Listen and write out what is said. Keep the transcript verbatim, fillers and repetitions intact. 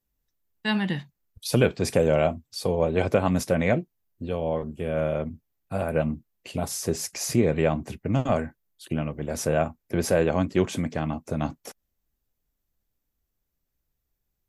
Vem är du? Absolut, det ska jag göra. Så jag heter Hannes Dernel. Jag är en klassisk serieentreprenör, skulle jag nog vilja säga. Det vill säga, jag har inte gjort så mycket annat än att